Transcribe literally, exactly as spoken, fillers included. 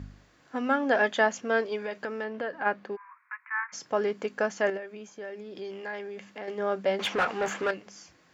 Among the adjustments it recommended are to adjust political salaries yearly in line with annual benchmark movements.